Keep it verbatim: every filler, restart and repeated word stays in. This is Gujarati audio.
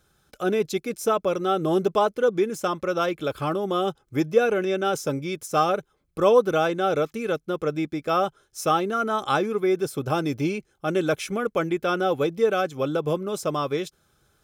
અને ચિકિત્સા પરના નોંધપાત્ર બિનસાંપ્રદાયિક લખાણોમાં વિદ્યારણ્યના સંગીત સાર, પ્રૌધ રાયના રતિરત્ન પ્રદીપિકા, સાયનાના આયુર્વેદ સુધાનિધિ અને લક્ષ્મણ પંડિતાના વૈદ્યરાજ વલ્લભમનો સમાવેશ